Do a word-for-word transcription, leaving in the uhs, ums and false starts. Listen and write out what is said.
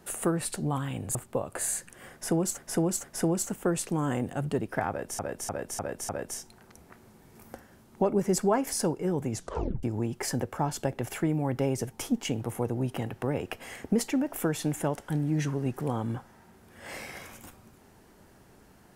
first lines of books. So what's so what's so what's the first line of Duddy Kravitz? Kravitz, Kravitz, Kravitz, Kravitz. What with his wife so ill these few weeks and the prospect of three more days of teaching before the weekend break, Mister Macpherson felt unusually glum.